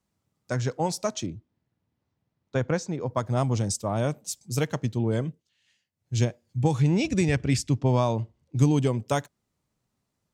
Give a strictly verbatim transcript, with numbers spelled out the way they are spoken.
Takže on stačí. To je presný opak náboženstva. A ja zrekapitulujem, že Boh nikdy nepristupoval k ľuďom tak,